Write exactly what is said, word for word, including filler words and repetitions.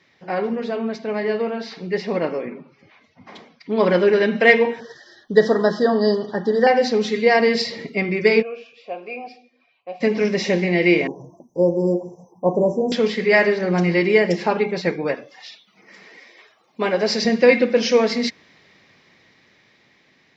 alumnos e alumnas traballadoras dese obradoiro. Un obradoiro de emprego, de formación en actividades auxiliares en viveiros, xardíns e centros de xardinería, e de operacións auxiliares de albañilería de fábricas e cubertas. Bueno, das sesenta e oito persoas inscritas,